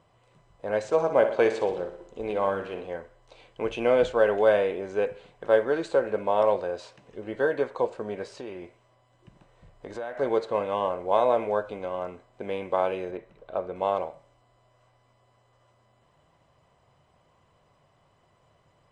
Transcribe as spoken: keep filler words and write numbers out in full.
And I still have my placeholder in the origin here. And what you notice right away is that if I really started to model this, it would be very difficult for me to see exactly what's going on while I'm working on the main body of the, of the model.